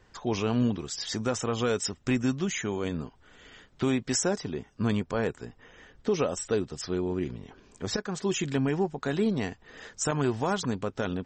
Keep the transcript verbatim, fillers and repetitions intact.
схожая мудрость, всегда сражаются в предыдущую войну, то и писатели, но не поэты, тоже отстают от своего времени. Во всяком случае, для моего поколения самой важной батальной